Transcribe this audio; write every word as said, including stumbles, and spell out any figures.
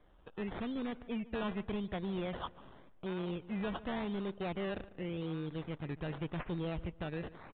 El Sol Lunar és pla de trenta dies. Eh, ya está en el Ecuador, eh, los localizados de Castelló afectados